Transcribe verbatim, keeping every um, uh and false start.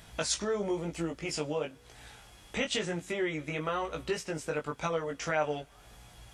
A screw moving through a piece of wood. Pitch is, in theory, the amount of distance that a propeller would travel